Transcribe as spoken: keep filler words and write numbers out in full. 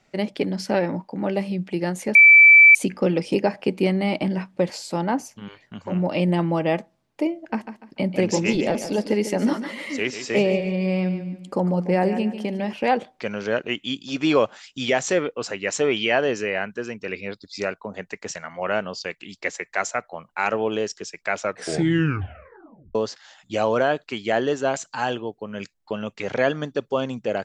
Es que no sabemos cómo las implicancias psicológicas que tiene en las personas, Mm, ujú. como enamorarte, hasta- entre ¿En serio? comillas, lo estoy diciendo, Sí, sí, sí. eh, como de alguien que no es real. Que no es real. Y, y- y digo, y ya se, o sea, ya se veía desde antes de inteligencia artificial con gente que se enamora, no sé, y que se casa con árboles, que se casa con... Sí. Y ahora que ya les das algo con el, con lo que realmente pueden interactuar,